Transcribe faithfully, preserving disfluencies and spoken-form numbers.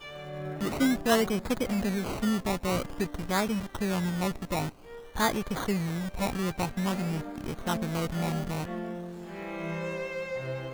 It seems though they took it into his skinny baguette stood to ride into tour on a motorbike, partly to sue me, partly about another mystery, it's like a load of men there.